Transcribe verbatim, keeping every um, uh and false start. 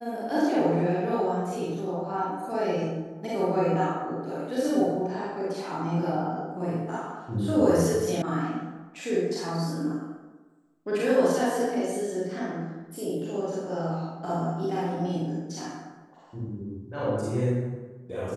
嗯，而且我觉得肉丸自己做的话，会那个味道不对，就是我不太会调那个味道，所以我也是直接买去超市买。我觉得我下次可以试试看自己做这个呃意大利面的酱。嗯，那我们今天聊